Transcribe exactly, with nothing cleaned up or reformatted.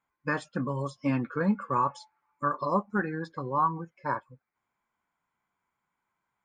vegetables, and grain crops are all produced along with cattle.